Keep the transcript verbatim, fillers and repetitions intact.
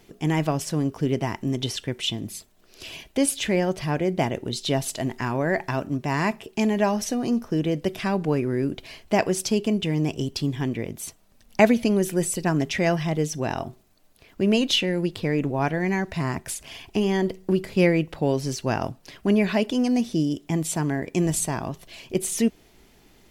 and I've also included that in the descriptions. This trail touted that it was just an hour out and back, and it also included the cowboy route that was taken during the eighteen hundreds. Everything was listed on the trailhead as well. We made sure we carried water in our packs, and we carried poles as well. When you're hiking in the heat and summer in the south, it's super